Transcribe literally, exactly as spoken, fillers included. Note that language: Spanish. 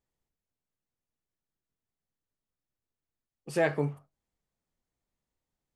O sea, con,